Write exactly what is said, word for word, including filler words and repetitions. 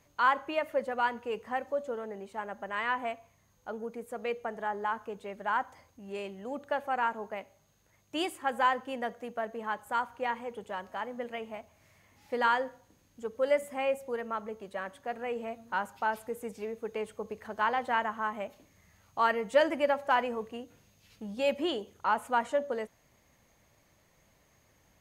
RPF जवान के घर को चोरों ने निशाना बनाया है। अंगूठी समेत पंद्रह लाख के जेवरात ये लूट कर फरार हो गए। तीस हजार की नकदी पर भी हाथ साफ किया है, जो जानकारी मिल रही है। फिलहाल जो पुलिस है इस पूरे मामले की जांच कर रही है। आसपास के सीसीटीवी फुटेज को भी खंगाला जा रहा है और जल्द गिरफ्तारी होगी, ये भी आश्वासन पुलिस